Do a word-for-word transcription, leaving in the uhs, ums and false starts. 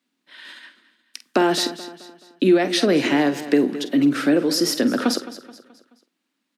But you actually have built an incredible system across